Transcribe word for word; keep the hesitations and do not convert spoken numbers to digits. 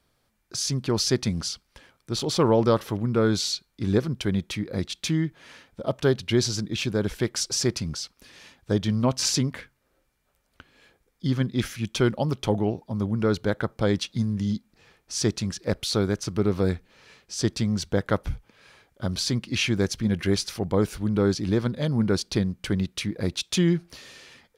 sync your settings. This also rolled out for Windows eleven twenty-two H two. The update addresses an issue that affects settings. They do not sync even if you turn on the toggle on the Windows backup page in the settings app. So that's a bit of a settings backup um, sync issue that's been addressed for both Windows eleven and Windows ten twenty-two H two.